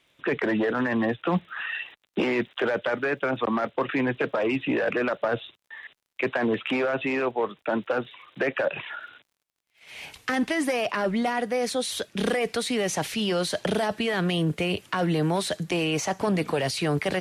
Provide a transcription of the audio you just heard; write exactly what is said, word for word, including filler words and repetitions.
que creyeron en esto y tratar de transformar por fin este país y darle la paz que tan esquiva ha sido por tantas décadas. Antes de hablar de esos retos y desafíos, rápidamente hablemos de esa condecoración que